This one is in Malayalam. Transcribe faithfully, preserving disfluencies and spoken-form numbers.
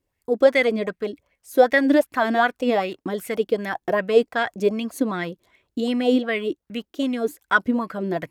ഉപതെരഞ്ഞെടുപ്പിൽ സ്വതന്ത്ര സ്ഥാനാർത്ഥിയായി മത്സരിക്കുന്ന റെബേക്ക ജെന്നിംഗ്സുമായി ഇമെയിൽ വഴി വിക്കിന്യൂസ് അഭിമുഖം നടത്തി.